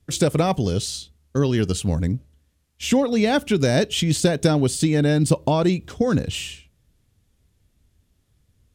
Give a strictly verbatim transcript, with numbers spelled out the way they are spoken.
Stephanopoulos earlier this morning. Shortly after that, she sat down with C N N's Audie Cornish.